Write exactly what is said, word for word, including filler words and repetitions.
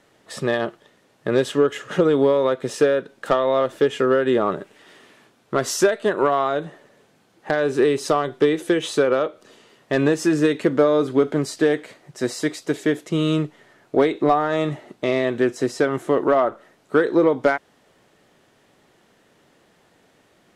snap, and this works really well. Like I said, caught a lot of fish already on it. My second rod has a sonic bait fish setup, and this is a Cabela's whip and stick. It's a six to fifteen weight line, and it's a seven foot rod. Great little back